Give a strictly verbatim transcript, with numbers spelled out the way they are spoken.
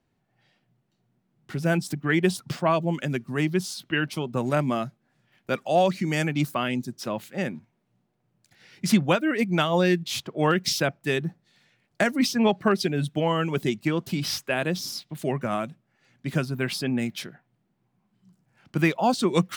presents the greatest problem and the gravest spiritual dilemma that all humanity finds itself in. You see, whether acknowledged or accepted, every single person is born with a guilty status before God because of their sin nature. But they also